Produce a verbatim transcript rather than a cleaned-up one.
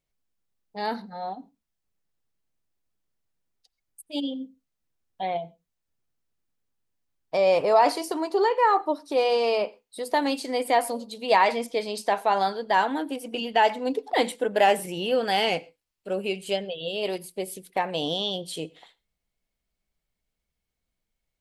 Aham. Sim. É. É, eu acho isso muito legal, porque justamente nesse assunto de viagens que a gente está falando, dá uma visibilidade muito grande para o Brasil, né? Para o Rio de Janeiro, especificamente.